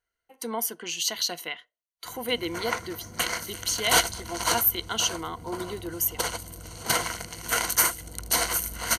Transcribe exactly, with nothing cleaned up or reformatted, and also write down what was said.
Exactement ce que je cherche à faire. Trouver des miettes de vie, des pierres qui vont tracer un chemin au milieu de l'océan.